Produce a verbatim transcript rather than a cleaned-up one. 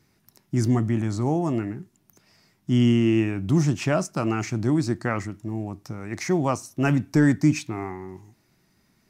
із мобілізованими. І дуже часто наші друзі кажуть, ну от, якщо у вас навіть теоретично